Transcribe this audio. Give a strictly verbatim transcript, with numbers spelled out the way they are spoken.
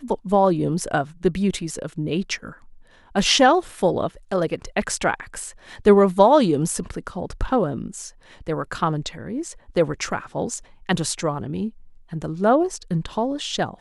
volumes of The Beauties of Nature, a shelf full of elegant extracts. There were volumes simply called poems. There were commentaries, there were travels, and astronomy, and the lowest and tallest shelf